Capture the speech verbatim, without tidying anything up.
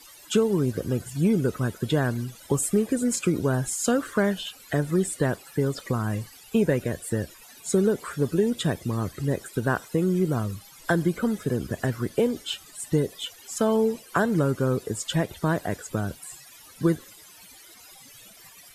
Jewelry that makes you look like the gem, or sneakers and streetwear so fresh, every step feels fly. eBay gets it. So look for the blue check mark next to that thing you love, and be confident that every inch, stitch, sole, and logo is checked by experts. With